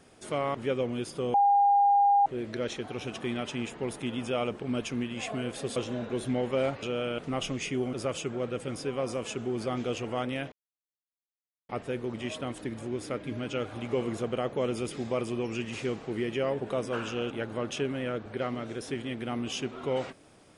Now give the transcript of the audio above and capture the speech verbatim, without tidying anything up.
Wiadomo, jest to gra się troszeczkę inaczej niż w polskiej lidze, ale po meczu mieliśmy w ważną rozmowę, że naszą siłą zawsze była defensywa, zawsze było zaangażowanie, a tego gdzieś tam w tych dwóch ostatnich meczach ligowych zabrakło, ale zespół bardzo dobrze dzisiaj odpowiedział. Pokazał, że jak walczymy, jak gramy agresywnie, gramy szybko,